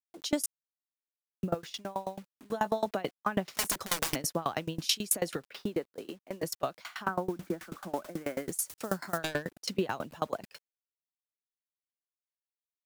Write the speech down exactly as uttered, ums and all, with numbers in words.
just emotional level, but on a physical one as well. I mean, she says repeatedly in this book how difficult it is for her to be out in public.